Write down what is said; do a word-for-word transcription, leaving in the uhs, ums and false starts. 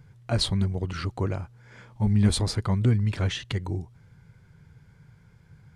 à son amour du chocolat. En mille neuf cent cinquante-deux, elle migre à Chicago.